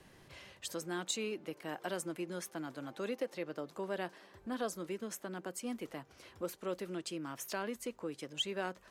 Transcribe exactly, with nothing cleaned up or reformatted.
Што значи дека разновидноста на донаторите треба да одговара на разновидноста на пациентите. Во спротивно ќе има австралици кои ќе доживеат